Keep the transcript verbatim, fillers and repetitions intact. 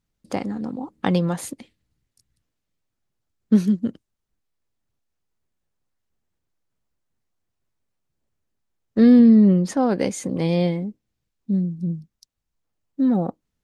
みたいなのもありますね。うん、そうですね。うんうん。もう